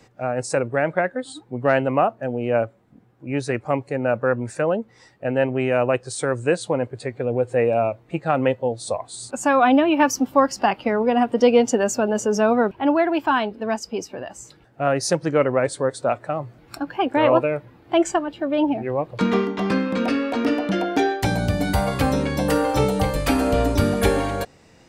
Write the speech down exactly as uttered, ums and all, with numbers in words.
uh, instead of graham crackers. Mm-hmm. We grind them up and we uh, use a pumpkin uh, bourbon filling, and then we uh, like to serve this one in particular with a uh, pecan maple sauce. So I know you have some forks back here. We're going to have to dig into this when this is over. And where do we find the recipes for this? Uh, you simply go to rice works dot com. Okay, great. They're all well, there. Thanks so much for being here. You're welcome.